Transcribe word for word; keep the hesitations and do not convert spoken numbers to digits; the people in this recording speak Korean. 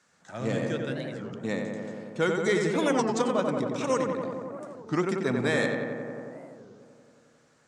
다음에 예. 뛰었다는 얘기죠. 예. 결국에 이제 형을 확정받은 게 팔월입니다. 그렇기 때문에